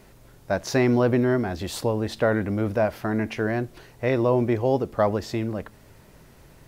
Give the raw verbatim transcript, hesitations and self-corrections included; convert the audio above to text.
That same living room, as you slowly started to move that furniture in, hey, lo and behold, it probably seemed like